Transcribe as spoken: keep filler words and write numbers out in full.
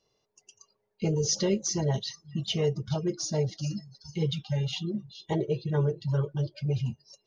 In the State Senate, he chaired the Public Safety, Education, and Economic Development Committees.